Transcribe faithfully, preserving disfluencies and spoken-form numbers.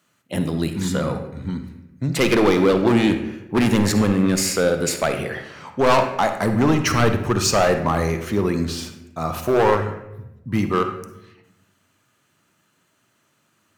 and the Leafs. Mm-hmm. So mm-hmm. take it away, Will. What do you what do you think is winning this uh, this fight here? Well, I, I really tried to put aside my feelings uh, for Bieber